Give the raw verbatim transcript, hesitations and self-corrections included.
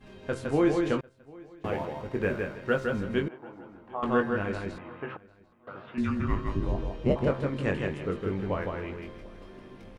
As voice jumps like look at that. Breath from the vivid Tom recognizes Tom Kent spoke to him quietly.